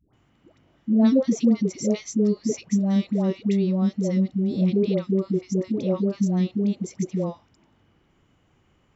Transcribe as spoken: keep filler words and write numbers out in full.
Number sequence is S two six nine five three one seven B and date of birth is thirtieth August nineteen sixty-four.